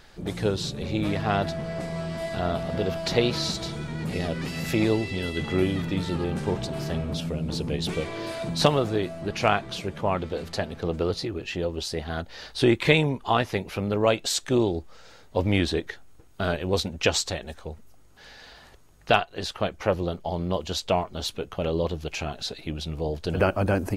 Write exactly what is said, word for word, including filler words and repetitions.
Because he had uh, a bit of taste, he had feel, you know, the groove. These are the important things for him as a bass player. Some of the, the tracks required a bit of technical ability, which he obviously had. So he came, I think, from the right school of music. Uh, it wasn't just technical. That is quite prevalent on not just Darkness, but quite a lot of the tracks that he was involved in. I don't, I don't think